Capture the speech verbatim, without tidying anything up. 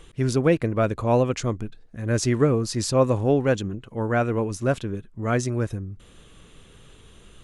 He was awakened by the call of a trumpet, and as he rose he saw the whole regiment, or rather what was left of it, rising with him.